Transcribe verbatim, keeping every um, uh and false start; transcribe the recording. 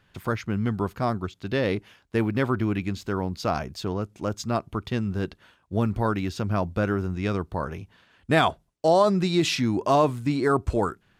a freshman member of Congress today, they would never do it against their own side. So let, let's not pretend that one party is somehow better than the other party. Now, on the issue of the airport,